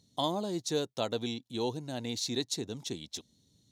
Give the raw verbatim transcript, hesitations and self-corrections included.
ആളയച്ച് തടവിൽ യോഹന്നാനെ ശിരച്ഛേദം ചെയ്യിച്ചു.